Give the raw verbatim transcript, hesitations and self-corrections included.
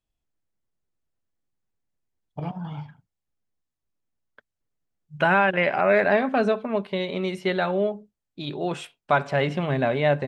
Ah, dale, a ver, a mí me pasó como que inicié la U y uff, parchadísimo de la vida.